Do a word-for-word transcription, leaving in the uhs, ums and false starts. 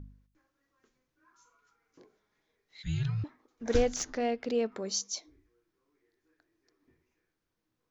фильм брестская крепость